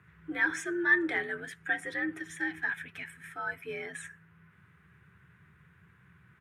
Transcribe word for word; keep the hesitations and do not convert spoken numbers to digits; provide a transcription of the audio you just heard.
Nelson Mandela was President of South Africa for five years.